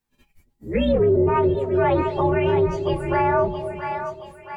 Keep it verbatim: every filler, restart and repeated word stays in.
Really nice bright orange Israel.